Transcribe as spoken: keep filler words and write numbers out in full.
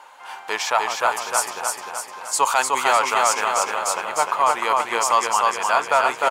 به شهادت رسیدند. سخنگوی آژانس انقاذ انسانی و کاریابی سازمان ملل برای